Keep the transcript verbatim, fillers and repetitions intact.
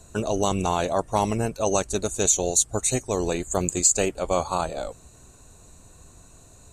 alumni are prominent elected officials, particularly from the state of Ohio.